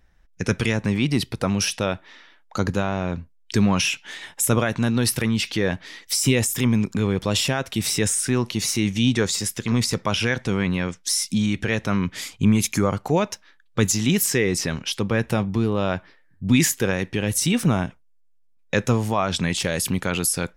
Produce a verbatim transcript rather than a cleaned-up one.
Это приятно видеть, потому что когда ты можешь собрать на одной страничке все стриминговые площадки, все ссылки, все видео, все стримы, все пожертвования, и при этом иметь ку ар-код, поделиться этим, чтобы это было быстро и оперативно, это важная часть, мне кажется,